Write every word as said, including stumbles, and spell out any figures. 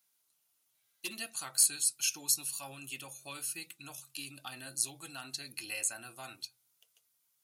In der Praxis stoßen Frauen jedoch häufig noch gegen eine sogenannte gläserne Wand.